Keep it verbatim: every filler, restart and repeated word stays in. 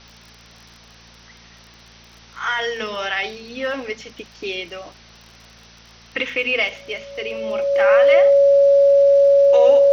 Allora, io invece ti chiedo, preferiresti essere immortale o